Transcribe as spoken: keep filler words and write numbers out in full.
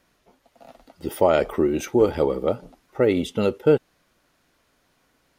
The fire crews were, however, praised on a personal